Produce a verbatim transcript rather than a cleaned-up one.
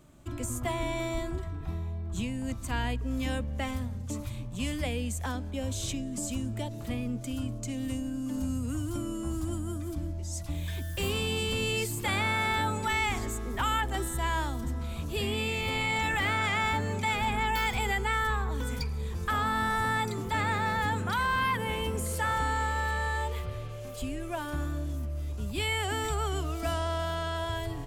a stand. You tighten your belt, you lace up your shoes, you got plenty to lose. East and west, north and south, here and there and in and out. On the morning sun, you run, you